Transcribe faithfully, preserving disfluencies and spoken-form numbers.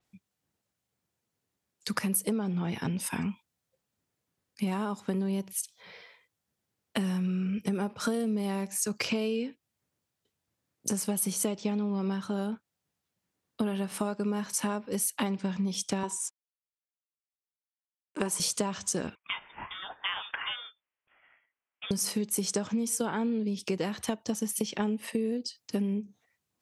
Du kannst immer neu anfangen. Ja, auch wenn du jetzt ähm, im April merkst, okay, das, was ich seit Januar mache oder davor gemacht habe, ist einfach nicht das, was ich dachte. Es fühlt sich doch nicht so an, wie ich gedacht habe, dass es sich anfühlt. Dann